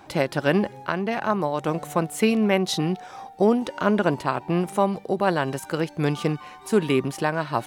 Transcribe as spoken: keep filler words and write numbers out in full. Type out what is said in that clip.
Täterin an der Ermordung von zehn Menschen und anderen Taten vom Oberlandesgericht München zu lebenslanger Haft